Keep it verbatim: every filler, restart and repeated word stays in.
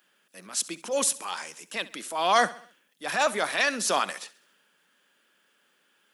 They must be close by. They can't be far. You have your hands on it.